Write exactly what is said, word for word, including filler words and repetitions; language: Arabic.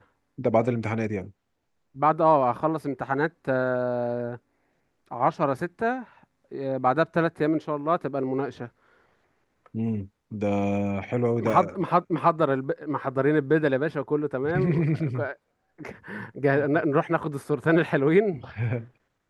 ده بعد الامتحانات يعني؟ بعد اه اخلص امتحانات آه، عشرة ستة. آه، بعدها بثلاث ايام ان شاء الله تبقى المناقشة. امم ده حلو قوي ده. محض محض محضر الب... محضرين البدل يا باشا وكله تمام. ك- جه... نروح ناخد الصورتين الحلوين.